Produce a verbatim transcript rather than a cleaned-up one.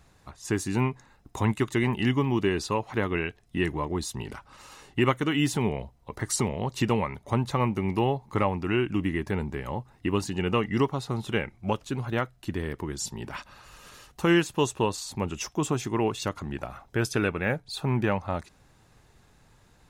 새 시즌 본격적인 일 군 무대에서 활약을 예고하고 있습니다. 이 밖에도 이승우, 백승호, 지동원, 권창헌 등도 그라운드를 누비게 되는데요. 이번 시즌에도 유럽파 선수들의 멋진 활약 기대해 보겠습니다. 토요일 스포츠 플러스 먼저 축구 소식으로 시작합니다. 베스트 십일의 손병하